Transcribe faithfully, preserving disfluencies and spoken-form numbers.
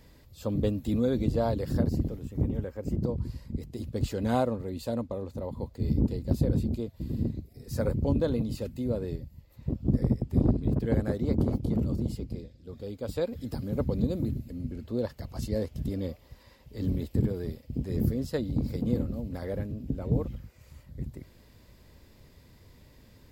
Son veintinueve que ya el ejército, los ingenieros del ejército este, inspeccionaron, revisaron para los trabajos que, que hay que hacer. Así que eh, se responde a la iniciativa de, de, del Ministerio de Ganadería, que es quien nos dice que lo que hay que hacer, y también respondiendo en, en virtud de las capacidades que tiene el Ministerio de, de Defensa y ingeniero, ¿no? Una gran labor. Este,